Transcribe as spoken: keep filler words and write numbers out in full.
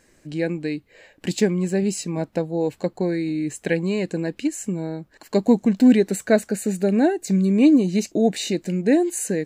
легендой. Причем независимо от того, в какой стране это написано, в какой культуре эта сказка создана, тем не менее, есть общие тенденции.